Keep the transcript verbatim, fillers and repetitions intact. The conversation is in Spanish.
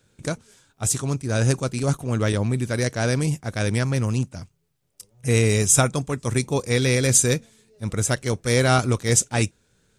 así como entidades educativas como el Bayamón Military Academy, Academia Menonita, eh, Sarton Puerto Rico L L C, empresa que opera lo que es I